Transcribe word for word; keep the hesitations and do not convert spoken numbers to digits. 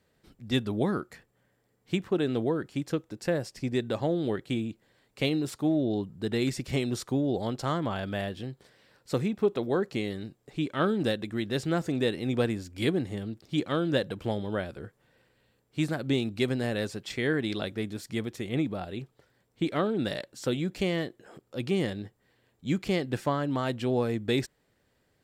did the work. He put in the work. He took the test. He did the homework. He came to school the days he came to school on time, I imagine. So he put the work in. He earned that degree. There's nothing that anybody's given him. He earned that diploma, rather. He's not being given that as a charity like they just give it to anybody. He earned that. So you can't, again, you can't define my joy based